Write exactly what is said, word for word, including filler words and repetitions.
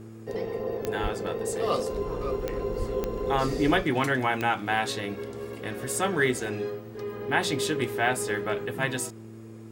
No, it's about the same. Um, you might be wondering why I'm not mashing, and for some reason, mashing should be faster, but if I just